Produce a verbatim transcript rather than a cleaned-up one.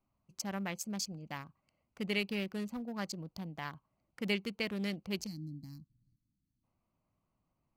이처럼 말씀하십니다. 그들의 계획은 성공하지 못한다. 그들 뜻대로는 되지 않는다.